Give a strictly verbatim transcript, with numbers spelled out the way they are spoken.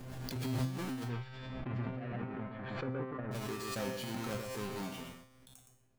By Geography.